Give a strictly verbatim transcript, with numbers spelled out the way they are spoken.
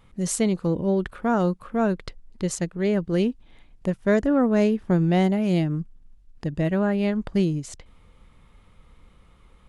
The cynical old crow croaked disagreeably. The further away from men I am, the better I am pleased.